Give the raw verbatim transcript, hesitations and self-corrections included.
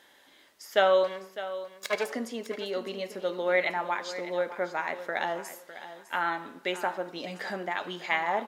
So, so I just continue to be obedient to the Lord, and I watched the Lord provide for us um, based off of the income that we had.